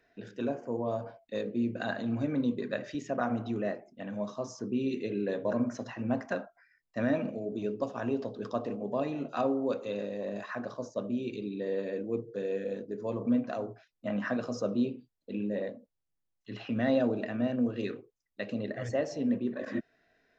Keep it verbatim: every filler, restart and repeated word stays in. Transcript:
الاختلاف هو بيبقى المهم ان بيبقى فيه سبع مديولات، يعني هو خاص بالبرامج سطح المكتب، تمام، وبيضاف عليه تطبيقات الموبايل او حاجه خاصه بالويب ديفلوبمنت، او يعني حاجه خاصه بالحمايه والامان وغيره. لكن الاساسي ان بيبقى فيه